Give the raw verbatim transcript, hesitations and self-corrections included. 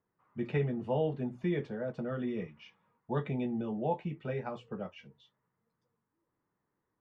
Became involved in theatre at an early age, working in Milwaukee Playhouse Productions.